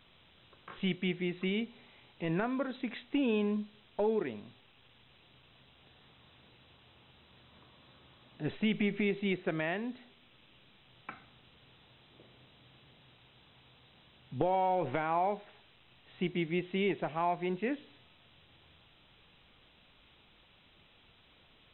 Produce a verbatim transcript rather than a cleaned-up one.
C P V C, and number sixteen, O-ring. A C P V C cement, ball valve C P V C is a half inches,